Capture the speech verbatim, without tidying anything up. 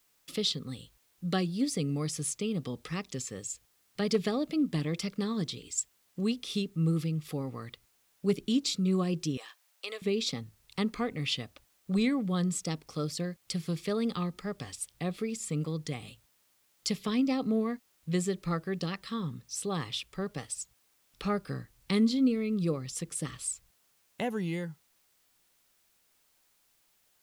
efficiently, by using more sustainable practices, by developing better technologies. We keep moving forward. With each new idea, innovation, and partnership, we're one step closer to fulfilling our purpose every single day. To find out more, visit parker dot com slash purpose. Parker, engineering your success. Every year,